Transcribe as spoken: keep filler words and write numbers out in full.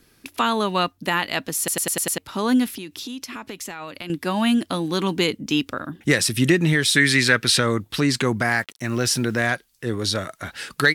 follow up that episode, pulling a few key topics out and going a little bit deeper. Yes, if you didn't hear Susie's episode, please go back and listen to that. It was a, a great